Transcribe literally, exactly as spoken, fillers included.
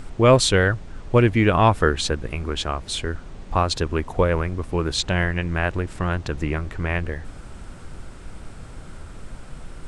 "Well, sir, what have you to offer?" said the English officer, positively quailing before the stern and manly front of the young commander.